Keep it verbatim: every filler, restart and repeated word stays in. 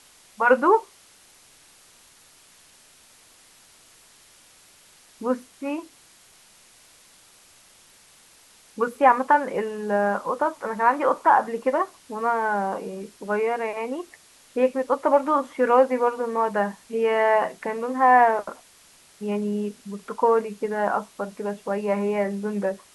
برضو. بصي بصي عامة القطط، انا كان عندي قطة قبل كده وانا يعني صغيرة يعني. هي كانت قطة برضو شيرازي، برضو النوع ده. هي كان لونها يعني برتقالي كده، اصفر كده شوية، هي اللون ده.